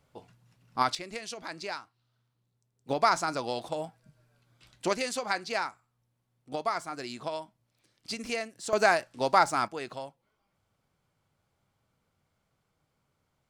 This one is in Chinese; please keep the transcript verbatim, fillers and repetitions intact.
哦，啊，前天收盘价五百三十五块，昨天收盘价五百三十二块，今天收在五百三十八块。